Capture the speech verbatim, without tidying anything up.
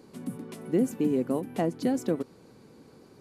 This vehicle has just over